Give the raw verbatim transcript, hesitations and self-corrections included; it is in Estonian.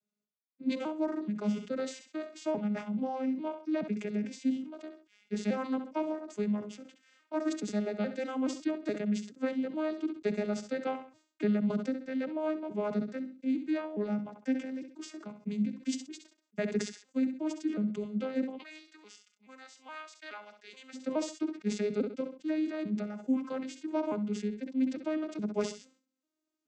Mitä vormia kasutellessa saamme nähdä maailmaa läpi kellegi silmade ja see annab avarad võimalused. Arvesta sellega, et enamasti on tegemist välja mõeldud tegelastega, kelle mõtetel ja maailma vaadatel ei pea olema tegelikkusega mingit pistmist. Näiteks võib postiljon tunda ebameeldivust mõnes majas elavate inimeste vastu ja seetõttu leida endale hulganisti vabandusi, et mitte toimetada posti.